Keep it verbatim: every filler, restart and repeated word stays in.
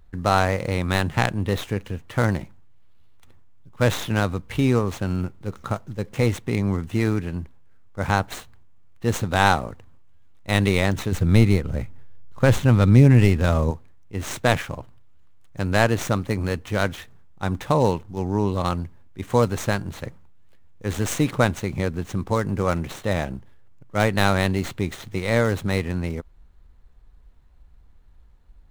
by a Manhattan district attorney. The question of appeals and the, the case being reviewed and perhaps disavowed, and he answers immediately. The question of immunity, though, is special, and that is something that Judge, I'm told, will rule on before the sentencing. There's a sequencing here that's important to understand. Right now, Andy speaks to the errors made in the